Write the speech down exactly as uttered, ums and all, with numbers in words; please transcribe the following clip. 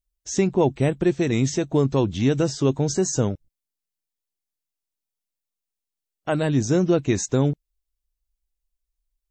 sem qualquer preferência quanto ao dia da sua concessão. Analisando a questão